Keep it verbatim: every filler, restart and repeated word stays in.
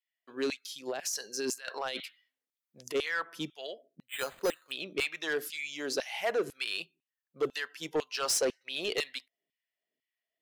really key lessons is that, like, they're people just like me. Maybe they're a few years ahead of me, but they're people just like me, and because